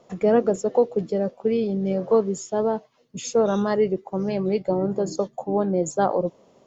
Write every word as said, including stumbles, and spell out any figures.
bigaragaza ko kugera kuri iyi ntego bisaba ishoramari rikomeye muri gahunda zo kuboneza urubyaro